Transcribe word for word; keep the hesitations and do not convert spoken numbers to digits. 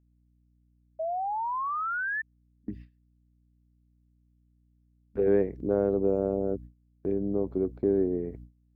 Bebé, la verdad, eh, no creo que